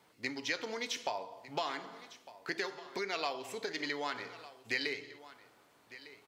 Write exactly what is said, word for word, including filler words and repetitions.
din bugetul municipal bani câte până la o sută de milioane de lei